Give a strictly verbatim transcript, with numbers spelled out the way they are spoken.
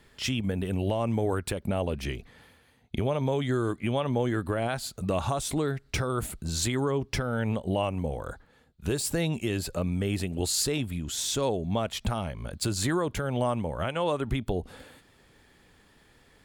achievement in lawnmower technology. You want to mow your you want to mow your grass? The Hustler Turf Zero Turn Lawnmower. This thing is amazing. Will save you so much time. It's a zero turn lawnmower. I know other people